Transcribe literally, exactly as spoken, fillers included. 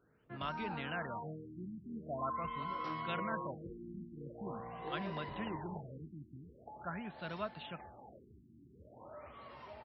मागे नेणाऱ्या काळापासून कर्नाटक आणि मध्ययुगीन भारताची काही सर्वात शक्ती